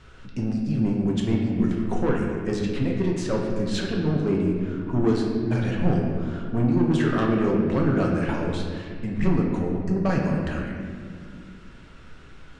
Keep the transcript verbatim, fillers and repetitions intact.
in the evening, which may be worth recording, as it connected itself with a certain old lady who was not at home when you and Mister Armadale blundered on that house in Pimlico in the bygone time.